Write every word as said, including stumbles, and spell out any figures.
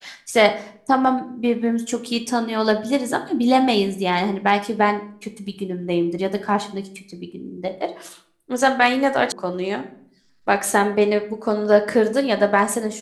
İşte tamam birbirimizi çok iyi tanıyor olabiliriz ama bilemeyiz yani. Hani belki ben kötü bir günümdeyimdir ya da karşımdaki kötü bir günündedir. O yüzden ben yine de açık konuyu. Bak sen beni bu konuda kırdın ya da ben sana